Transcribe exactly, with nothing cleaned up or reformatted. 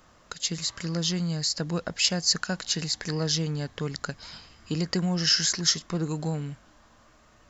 через приложение с тобой общаться как через приложение только или ты можешь услышать по другому